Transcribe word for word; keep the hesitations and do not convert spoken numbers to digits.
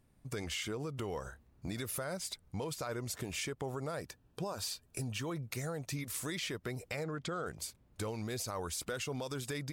Something she'll adore. Need it fast? Most items can ship overnight. Plus, enjoy guaranteed free shipping and returns. Don't miss our special Mother's Day deal.